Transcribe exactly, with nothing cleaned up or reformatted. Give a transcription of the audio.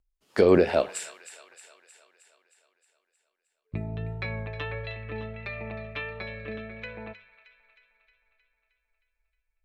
Go to health.